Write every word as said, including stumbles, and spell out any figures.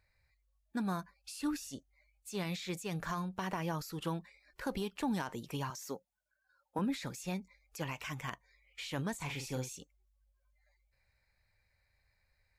那么休息既然是健康八大要素中特别重要的一个要素，我们首先就来看看什么才是休息。